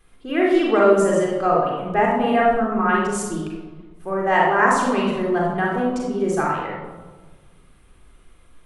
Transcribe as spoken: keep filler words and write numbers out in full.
Here he rose as if going, and Beth made up her mind to speak, for that last arrangement left nothing to be desired.